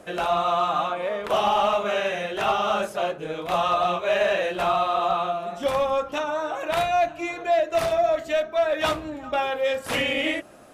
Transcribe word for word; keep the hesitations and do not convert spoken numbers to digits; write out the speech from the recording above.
वावेला सद वावेला जो थारा की बेदोष पैगंबर सी